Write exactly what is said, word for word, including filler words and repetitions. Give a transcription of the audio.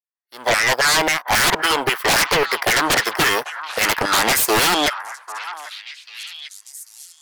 இந்த அழகான ஏர்பிஎன்பி பிளாட்டை விட்டு கிளம்புறதுக்கு எனக்கு மனசே இல்லை.